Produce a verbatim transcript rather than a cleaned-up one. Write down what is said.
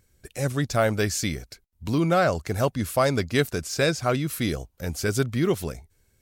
every time they see it. Blue Nile can help you find the gift that says how you feel and says it beautifully.